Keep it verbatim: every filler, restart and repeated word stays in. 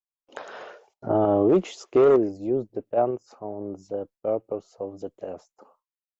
Uh, which scale is used depends on the purpose of the test.